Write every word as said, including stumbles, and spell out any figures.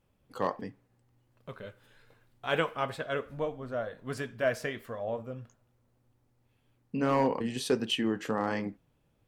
caught me. Okay. I don't, obviously, I don't, what was I, was it, did I say it for all of them? No, you just said that you were trying